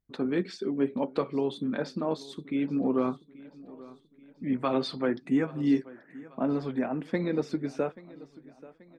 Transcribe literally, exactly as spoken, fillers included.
unterwegs, irgendwelchen Obdachlosen Essen auszugeben oder wie war das so bei dir? Wie waren das so die Anfänge, dass du gesagt